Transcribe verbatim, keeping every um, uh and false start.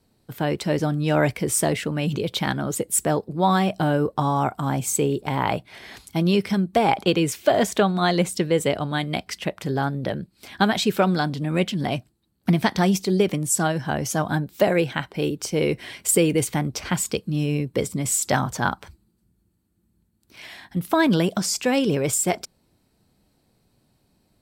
the photos on Yorica's social media channels. It's spelt Y O R I C A. And you can bet it is first on my list to visit on my next trip to London. I'm actually from London originally. And in fact, I used to live in Soho, so I'm very happy to see this fantastic new business startup. And finally, Australia is set